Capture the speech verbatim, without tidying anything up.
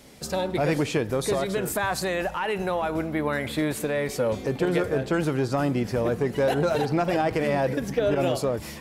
Time because, I think we should. Those socks. Because you've been are, fascinated. I didn't know I wouldn't be wearing shoes today, so. In terms of, in terms of design detail, I think that there's nothing I can add beyond the socks.